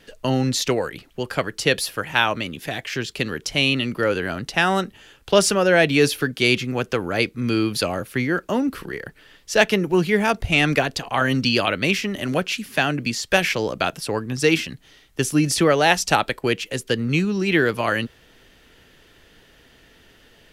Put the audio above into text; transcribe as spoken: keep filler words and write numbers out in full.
own story. We'll cover tips for how manufacturers can retain and grow their own talent, plus some other ideas for gauging what the right moves are for your own career. Second, we'll hear how Pam got to R and D automation and what she found to be special about this organization. This leads to our last topic, which, as the new leader of R and D,